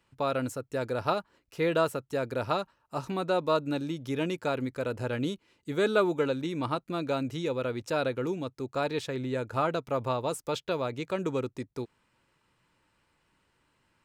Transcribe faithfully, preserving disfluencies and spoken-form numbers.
ಚಂಪಾರಣ್ ಸತ್ಯಾಗ್ರಹ, ಖೇಡಾ ಸತ್ಯಾಗ್ರಹ, ಅಹ್ಮದಾಬಾದ್ ನಲ್ಲಿ ಗಿರಣಿ ಕಾರ್ಮಿಕರ ಧರಣಿ ಇವೆಲ್ಲವುಗಳಲ್ಲಿ ಮಹಾತ್ಮ ಗಾಂಧೀ ಅವರ ವಿಚಾರಗಳು ಮತ್ತು ಕಾರ್ಯಶೈಲಿಯ ಗಾಢ ಪ್ರಭಾವ ಸ್ಪಷ್ಟವಾಗಿ ಕಂಡುಬರುತ್ತಿತ್ತು.